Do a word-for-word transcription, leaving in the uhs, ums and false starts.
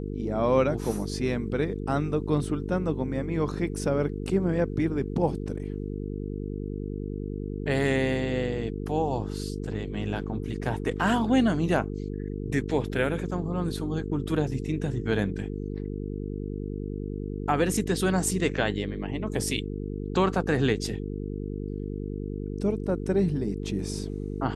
Y ahora, Uf. como siempre, ando consultando con mi amigo Hex a ver qué me voy a pedir de postre. Eh, postre, me la complicaste. Ah, bueno, mira, de postre, ahora que estamos hablando y somos de culturas distintas, diferentes. A ver si te suena así de calle, me imagino que sí. Torta tres leches. Torta tres leches. Ajá.